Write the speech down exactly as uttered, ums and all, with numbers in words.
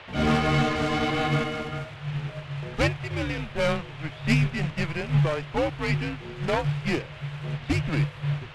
twenty million pounds received in dividends by corporators last year. Secret.